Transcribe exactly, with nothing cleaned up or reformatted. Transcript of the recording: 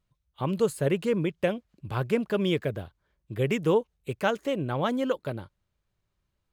ᱟᱢ ᱫᱚ ᱥᱟᱹᱨᱤᱜᱮ ᱢᱤᱫᱴᱟᱝ ᱵᱷᱟᱜᱮᱢ ᱠᱟᱹᱢᱤᱭᱟᱠᱟᱫᱟ ᱾ ᱜᱟᱹᱰᱤ ᱫᱚ ᱮᱠᱟᱞᱛᱮ ᱱᱟᱣᱟ ᱧᱮᱞᱚᱜ ᱠᱟᱱᱟ ᱾